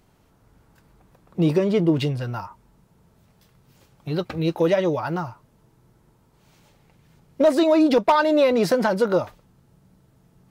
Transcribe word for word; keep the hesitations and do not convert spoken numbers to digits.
你跟印度竞争了，你的你国家就完了。那是因为一九八零年你生产这个，